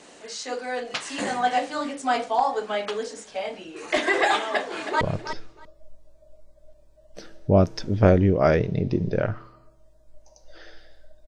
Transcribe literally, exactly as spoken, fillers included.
The sugar and the teeth, and like I feel like it's my fault with my delicious candy. What value I need in there?